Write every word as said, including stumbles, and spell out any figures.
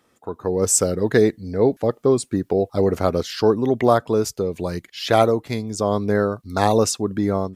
Krakoa said, okay, nope, fuck those people. I would have had a short little blacklist of like Shadow Kings on there. Malice would be on